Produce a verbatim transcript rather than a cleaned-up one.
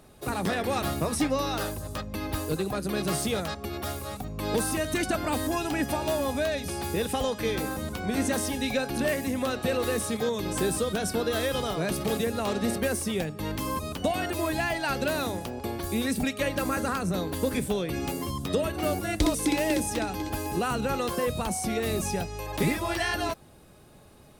Tá na veia, bora, vamos embora. Eu digo mais ou menos assim, ó. O cientista profundo me falou uma vez. Ele falou o quê? Me disse assim, diga três desmantelos desse mundo. Você soube responder a ele ou não? Eu respondi ele na hora, disse bem assim, ó. Doido, mulher e ladrão. E lhe expliquei ainda mais a razão. O que foi? Doido não tem consciência, ladrão não tem paciência, e mulher não...